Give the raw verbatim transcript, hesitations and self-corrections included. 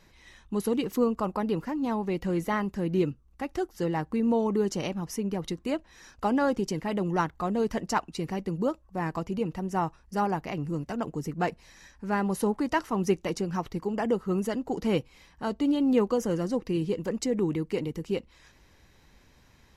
Một số địa phương còn quan điểm khác nhau về thời gian, thời điểm, cách thức rồi là quy mô đưa trẻ em học sinh đi học trực tiếp. Có nơi thì triển khai đồng loạt, có nơi thận trọng triển khai từng bước và có thí điểm thăm dò do là cái ảnh hưởng tác động của dịch bệnh. Và một số quy tắc phòng dịch tại trường học thì cũng đã được hướng dẫn cụ thể. À, tuy nhiên nhiều cơ sở giáo dục thì hiện vẫn chưa đủ điều kiện để thực hiện.